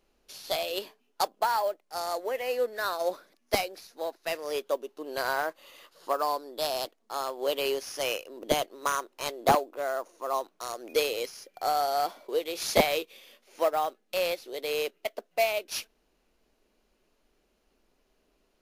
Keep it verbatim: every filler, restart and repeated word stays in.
say about uh, where are you now? Thanks for family to be tuner from that uh, where do you say that mom and daughter from um this uh where they say from is with a Peter Page.